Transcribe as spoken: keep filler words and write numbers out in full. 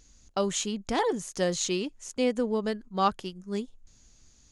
"Oh, she does, does she?" sneered the woman mockingly.